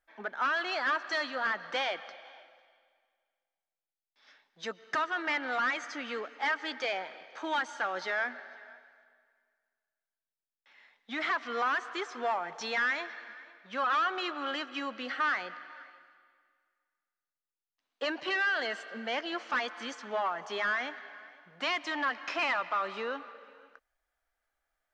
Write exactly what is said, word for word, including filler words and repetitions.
but only after you are dead. Your government lies to you every day, poor soldier. You have lost this war, D I. Your army will leave you behind. Imperialists make you fight this war, D I. They do not care about you.